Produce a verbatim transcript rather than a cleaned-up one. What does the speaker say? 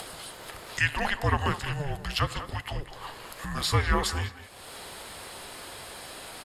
И други параметри има в бюджета, които не са ясни